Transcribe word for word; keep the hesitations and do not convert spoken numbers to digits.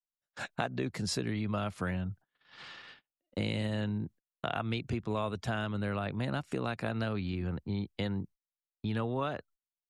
I do consider you my friend. And I meet people all the time, and they're like, man, I feel like I know you. And, and you know what?